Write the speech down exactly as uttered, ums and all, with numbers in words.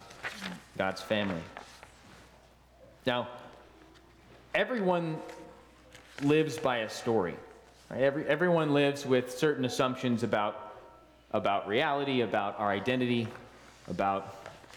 God's family. Now, everyone lives by a story. Right? Every, everyone lives with certain assumptions about, about reality, about our identity, about